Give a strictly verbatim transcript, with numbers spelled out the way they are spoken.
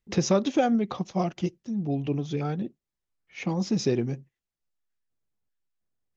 Tesadüfen mi ka- fark ettin, buldunuz yani? Şans eseri mi?